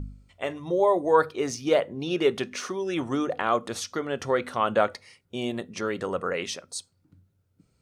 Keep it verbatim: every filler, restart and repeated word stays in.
And more work is yet needed to truly root out discriminatory conduct in jury deliberations.